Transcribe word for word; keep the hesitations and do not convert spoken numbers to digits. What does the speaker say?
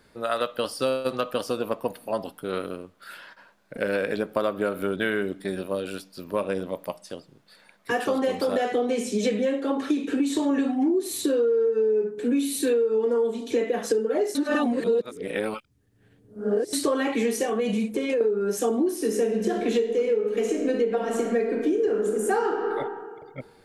à la personne, la personne elle va comprendre que euh, elle n'est pas la bienvenue, qu'elle va juste voir et elle va partir. Attendez, attendez, ça. attendez, si j'ai bien compris, plus on le mousse, euh, plus euh, on a envie que la personne reste. Et ouais. Ce temps-là que je servais du thé euh, sans mousse, ça veut dire que j'étais euh, pressée de me débarrasser de ma copine, c'est ça?